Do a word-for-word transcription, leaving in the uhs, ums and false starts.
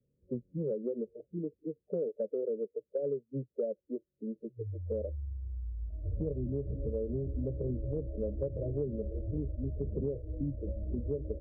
Культива є непосильных песков, которые выпускали десятки тысяч офицеров. В первые месяцы войны на производство добровольно пришлось свыше трех тысяч студентов